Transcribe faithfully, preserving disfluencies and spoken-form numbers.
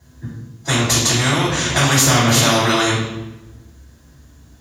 thing to do, and we saw Michelle really